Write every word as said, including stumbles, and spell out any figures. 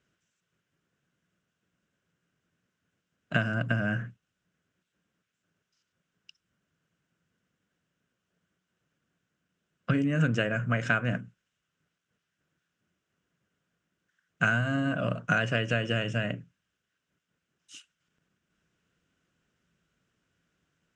อะฮะ ๆ เฮ้ย นี่น่าสนใจนะ Minecraft เนี่ย อา เออ อา ใช่ ๆ ๆ ๆ